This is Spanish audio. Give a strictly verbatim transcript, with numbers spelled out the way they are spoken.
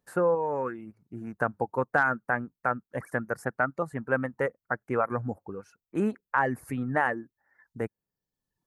Eso y, y tampoco tan, tan, tan extenderse tanto, simplemente activar los músculos. Y al final de